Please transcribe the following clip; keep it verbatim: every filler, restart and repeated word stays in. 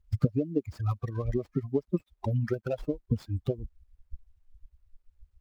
situación de que se va a prorrogar los presupuestos con un retraso pues en todo.